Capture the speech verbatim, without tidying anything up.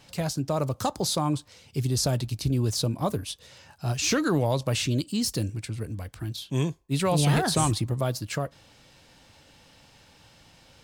podcast and thought of a couple songs if you decide to continue with some others. Uh, Sugar Walls by Sheena Easton, which was written by Prince. Mm-hmm. These are also yes. hit songs. He provides the chart.